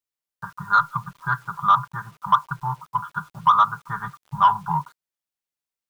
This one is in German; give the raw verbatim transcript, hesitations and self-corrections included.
Es gehört zum Bezirk des Landgerichts Magdeburg und des Oberlandesgerichts Naumburg.